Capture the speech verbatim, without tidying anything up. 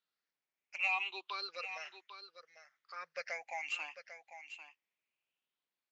राम गोपाल वर्मा। गोपाल वर्मा। आप बताओ कौन सा है? बताओ कौन सा है?